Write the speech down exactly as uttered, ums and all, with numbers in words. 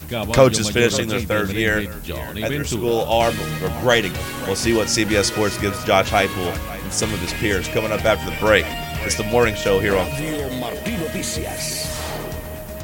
coaches finishing their third year at their school are, are grading. We'll see what C B S Sports gives Josh Heupel and some of his peers coming up after the break. It's the morning show here on